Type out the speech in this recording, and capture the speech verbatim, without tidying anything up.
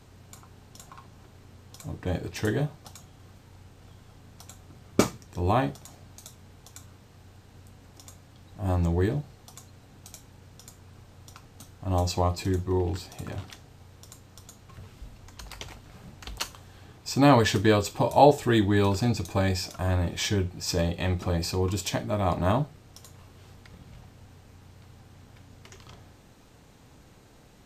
Update the trigger, the light, and the wheel, and also our two boules here. So now we should be able to put all three wheels into place and it should say in place. So we'll just check that out now.